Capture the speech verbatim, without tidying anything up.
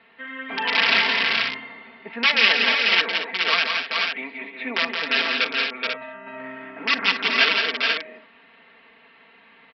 It's an area that still, is too often overlooked. And when people